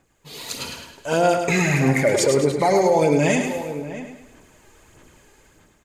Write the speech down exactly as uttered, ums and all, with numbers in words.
Uh, okay, so we'll just bung them all in there.